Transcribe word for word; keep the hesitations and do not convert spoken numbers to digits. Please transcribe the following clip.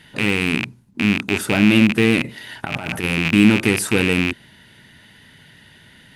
Eh, mm, usualmente, aparte del vino que suelen